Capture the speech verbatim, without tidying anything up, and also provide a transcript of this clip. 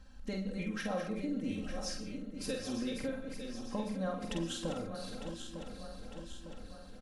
Then you shall give him these, said Zuleika, holding out the two studs.